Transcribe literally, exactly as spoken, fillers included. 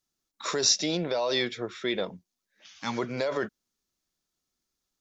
Christine valued her freedom, and would never